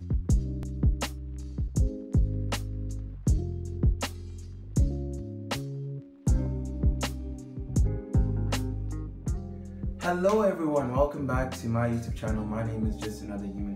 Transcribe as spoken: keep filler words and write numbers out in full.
Hello everyone, welcome back to my YouTube channel. My name is Just Another Human